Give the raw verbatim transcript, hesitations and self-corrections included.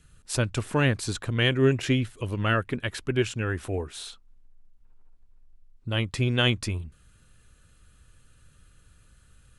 sent to France as Commander-in-Chief of American Expeditionary Force. nineteen nineteen.